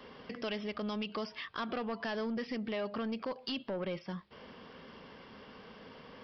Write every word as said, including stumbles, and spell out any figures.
sectores económicos han provocado un desempleo crónico y pobreza.